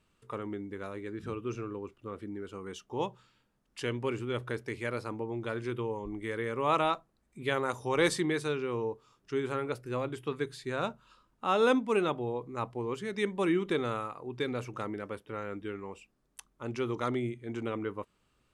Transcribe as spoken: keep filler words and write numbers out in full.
εύκολο με την δεκάδα, γιατί θεωρώ τόσο είναι ο λόγος που τον αφήνει μέσα ο Βεσκό και δεν μπορείς ούτε να βγάλεις τεχιάρα σαν πόπον καλή και τον Γκερέρο, άρα για να χωρέσει μέσα και ο, και ο ίδιος αναγκαστικά βάλει στο δεξιά, αλλά δεν μπορεί να, απο, να αποδώσει, γιατί δεν μπορεί ούτε να, ούτε να σου κάνει να πάει στον εναντίον ενός. Αν και το κάνει, δεν και να κάνει